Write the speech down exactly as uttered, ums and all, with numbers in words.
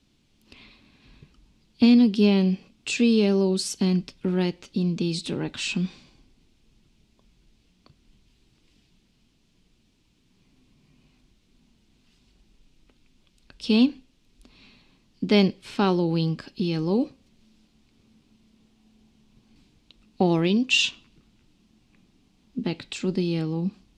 And again, three yellows and red in this direction. Okay, then following yellow, orange, back through the yellow,